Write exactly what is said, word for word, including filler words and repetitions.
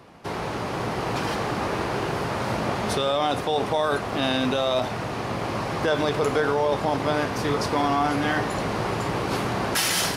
So I'm gonna have to pull it apart and uh, definitely put a bigger oil pump in it, see what's going on in there.